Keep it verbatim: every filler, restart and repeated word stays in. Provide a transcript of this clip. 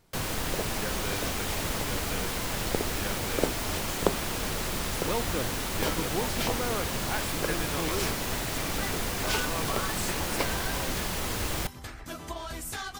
Welcome to the Voice of America. The Voice of